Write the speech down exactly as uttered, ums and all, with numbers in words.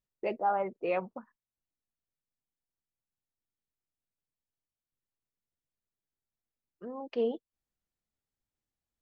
Se acaba el tiempo. Ok.